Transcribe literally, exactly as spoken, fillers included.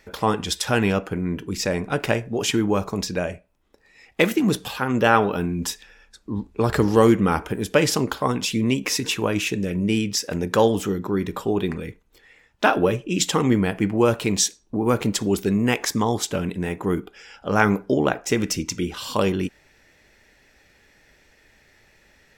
A client just turning up and we saying, okay, what should we work on today? Everything was planned out and like a roadmap. And it was based on client's unique situation, their needs, and the goals were agreed accordingly. That way, each time we met, we were working, we were working towards the next milestone in their group, allowing all activity to be highly